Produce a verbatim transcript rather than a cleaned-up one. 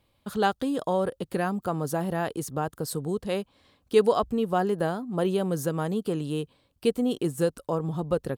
اخلاقی اور اکرام کا مظاہرہ اس بات کا ثبوت ہے کہ وہ اپنی والدہ مریم الزمانی کے لیے کتنی عزت اور محبت رکھتے